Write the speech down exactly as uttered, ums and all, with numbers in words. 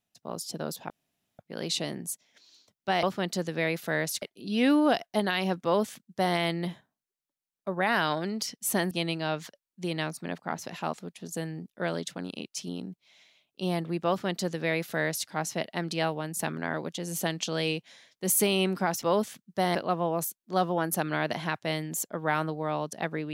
as to those populations. But both went to the very first. You and I have both been around since the beginning of the announcement of CrossFit Health, which was in early twenty eighteen. And we both went to the very first CrossFit M D L one seminar, which is essentially the same CrossFit both been level level one seminar that happens around the world every week.